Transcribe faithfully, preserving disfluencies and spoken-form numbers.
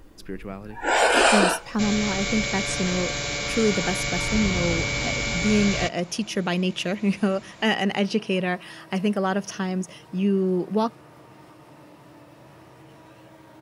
spirituality? Oh, subhanAllah, I think that's, you know, truly the best lesson, you know, being a, a teacher by nature, you know, an educator. I think a lot of times you walk